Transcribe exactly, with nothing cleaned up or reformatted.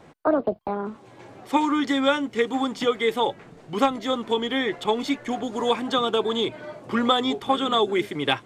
어렵겠다. 서울을 제외한 대부분 지역에서 무상지원 범위를 정식 교복으로 한정하다 보니 불만이 터져나오고 있습니다.